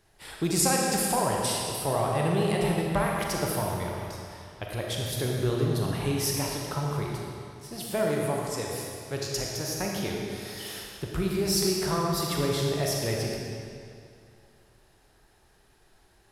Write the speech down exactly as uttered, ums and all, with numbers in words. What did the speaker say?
We decided to forage for our enemy and headed back to the farmyard, a collection of stone buildings on hay-scattered concrete. This is very evocative, Regitectus, thank you. The previously calm situation escalated